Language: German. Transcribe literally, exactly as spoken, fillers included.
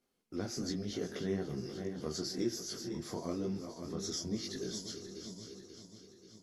Lassen Sie mich erklären, was es ist und vor allem, was es nicht ist.